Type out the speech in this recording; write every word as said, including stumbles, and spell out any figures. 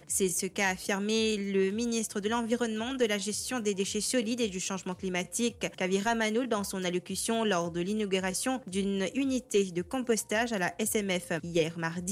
C'est ce qu'a affirmé le ministre de l'Environnement, de la Gestion des déchets solides et du changement climatique, Kavira Manoul, dans son allocution lors de l'inauguration d'une unité de compostage à la S M F hier mardi.